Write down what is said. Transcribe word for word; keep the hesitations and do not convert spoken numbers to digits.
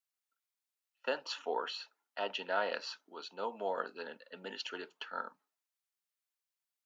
Thenceforth, Agenius was no more than an administrative term.